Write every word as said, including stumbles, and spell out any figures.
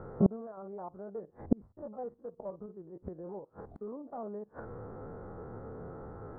প্রথমে আমি আপনাদের স্টেপ বাই স্টেপ পদ্ধতি দেখে দেবো। চলুন তাহলে